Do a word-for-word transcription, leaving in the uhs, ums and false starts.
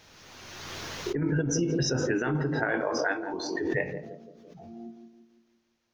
Im Prinzip ist das gesamte Teil aus einem Gussgefäß.